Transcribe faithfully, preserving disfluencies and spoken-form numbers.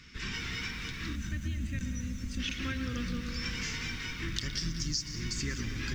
Господин Инферно, я хочу маню разок. Какие диски Инферно?